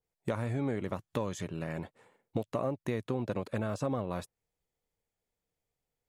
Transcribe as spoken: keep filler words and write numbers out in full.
ja he hymyilivät toisilleen, mutta Antti ei tuntenut enää samanlaista